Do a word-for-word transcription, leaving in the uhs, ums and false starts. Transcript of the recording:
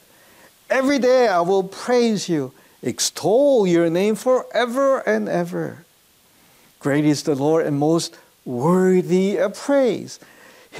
Every day I will praise you, extol your name forever and ever. Great is the Lord and most worthy of praise.